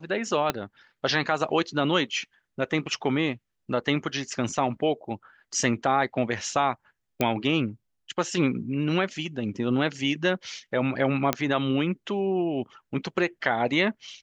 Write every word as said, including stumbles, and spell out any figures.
dez horas. Vai chegar em casa oito da noite, dá tempo de comer, dá tempo de descansar um pouco, de sentar e conversar com alguém. Tipo assim, não é vida, entendeu? Não é vida, é, um- é uma vida muito, muito precária